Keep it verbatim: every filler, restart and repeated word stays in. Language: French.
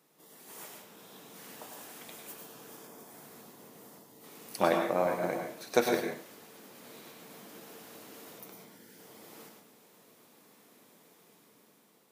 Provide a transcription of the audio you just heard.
Ouais, ouais, ouais, ouais, tout à fait.